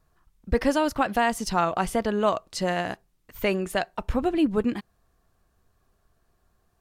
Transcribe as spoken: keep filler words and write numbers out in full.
Because I was quite versatile, I said a lot to things that I probably wouldn't